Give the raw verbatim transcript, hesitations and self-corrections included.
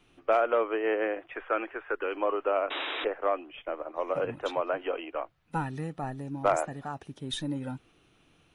به علاوه کسانی که صدای ما رو در تهران میشنون، حالا احتمالاً یا ایران. بله بله، ما بله. از طریق اپلیکیشن ایران.